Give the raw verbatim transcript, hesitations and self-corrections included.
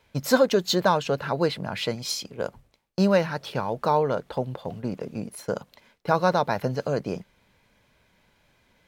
你之后就知道说他为什么要升息了，因为他调高了通膨率的预测，调高到百分之二点。